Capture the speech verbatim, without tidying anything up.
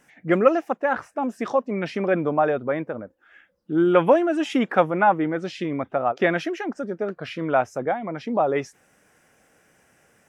גם לא לפתח סתם שיחות עם נשים רנדומליות באינטרנט. לבוא עם איזושהי כוונה ועם איזושהי מטרה. כי אנשים שהם קצת יותר קשים להשגה הם אנשים בעלי